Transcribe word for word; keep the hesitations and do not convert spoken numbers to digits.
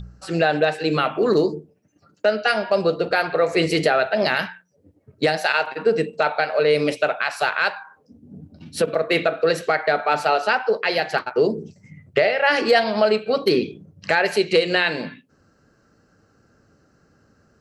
sembilan belas lima puluh tentang pembentukan Provinsi Jawa Tengah yang saat itu ditetapkan oleh Mister As-Sa'ad seperti tertulis pada pasal satu ayat satu, daerah yang meliputi karesidenan